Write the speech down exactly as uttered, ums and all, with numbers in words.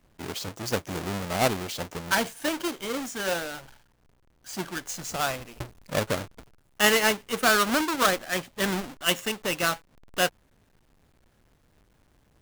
or something. He's like the Illuminati or something. I think it is a secret society. Okay. And I, if I remember right, I and I think they got that